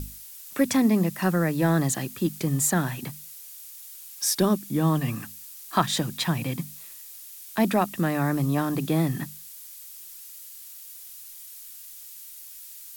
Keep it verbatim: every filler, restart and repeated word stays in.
pretending to cover a yawn as I peeked inside. "Stop yawning," Hasho chided. I dropped my arm and yawned again.